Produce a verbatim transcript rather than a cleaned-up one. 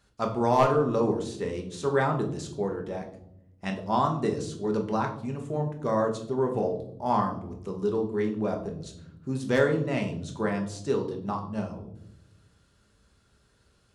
A broader lower stage surrounded this quarterdeck, and on this were the black uniformed guards of the revolt armed with the little green weapons, whose very names Graham still did not know.